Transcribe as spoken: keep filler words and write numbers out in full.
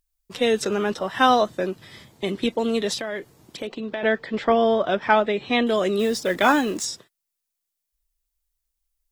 kids and the mental health, and, and people need to start taking better control of how they handle and use their guns.